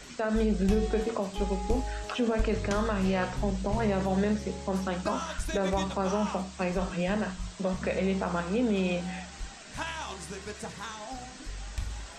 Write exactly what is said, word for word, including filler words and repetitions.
Ça mise de l'autre côté quand tu retournes, tu vois quelqu'un marié à trente ans et avant même ses trente-cinq ans d'avoir trois enfants. Par exemple, Rihanna. Donc, elle n'est pas mariée, mais